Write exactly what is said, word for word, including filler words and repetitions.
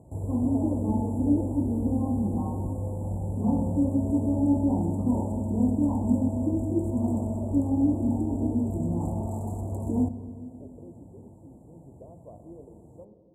O presidente candidato à reeleição